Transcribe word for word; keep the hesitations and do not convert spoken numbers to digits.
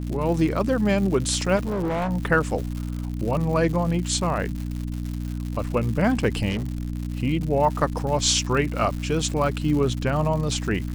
while the other men would straddle along careful, one leg on each side. But when Banta came, he'd walk across straight up, just like he was down on the street.